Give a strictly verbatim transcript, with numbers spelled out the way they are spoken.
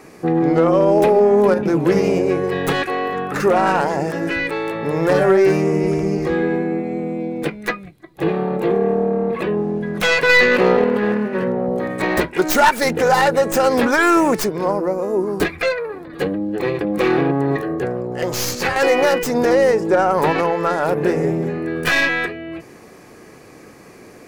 No, and the wind cried, Mary. The traffic light that turn blue tomorrow, and shining emptiness down on my bed.